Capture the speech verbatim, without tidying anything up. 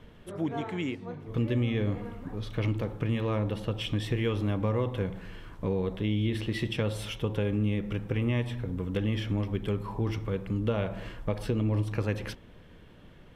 Спутник Ви. Пандемия, скажем так, приняла достаточно серьезные обороты. Вот, и если сейчас что-то не предпринять, как бы в дальнейшем может быть только хуже. Поэтому да, вакцина, можно сказать, эксперимент.